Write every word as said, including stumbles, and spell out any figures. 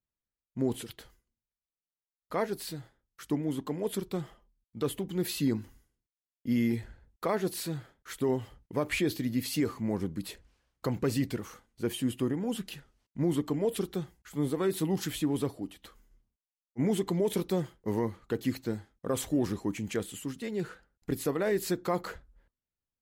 Моцарт. Кажется, что музыка Моцарта доступна всем. И кажется, что вообще среди всех, может быть, композиторов за всю историю музыки, музыка Моцарта, что называется, лучше всего заходит. Музыка Моцарта в каких-то расхожих очень часто суждениях представляется как